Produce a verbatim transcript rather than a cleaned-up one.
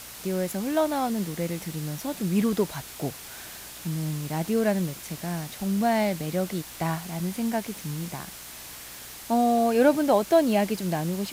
라디오에서 흘러나오는 노래를 들으면서 좀 위로도 받고, 저는 이 라디오라는 매체가 정말 매력이 있다라는 생각이 듭니다. 어, 여러분도 어떤 이야기 좀 나누고 싶으세요?